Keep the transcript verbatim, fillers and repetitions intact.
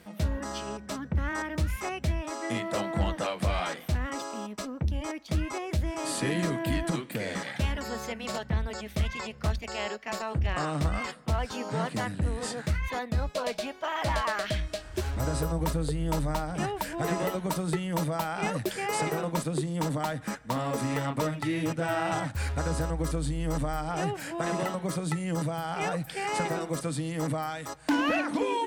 Vou te contar um segredo. Então conta, vai. Faz tempo que eu te desejo. Sei o que tu quer. Quero você me botando de frente e de costa, quero cavalgar. uh-huh. Pode botar tudo, só não pode parar. Vai descendo gostosinho, vai. Vai ficando gostosinho, vai. Sentando gostosinho, vai. Novinha bandida. Vai descendo gostosinho, vai. Vai ficando gostosinho, vai. Sentando gostosinho, vai. Derruba!